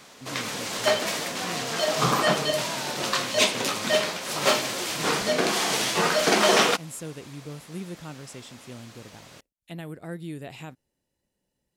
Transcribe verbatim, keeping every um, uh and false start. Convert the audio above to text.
And so that you both leave the conversation feeling good about it. And I would argue that have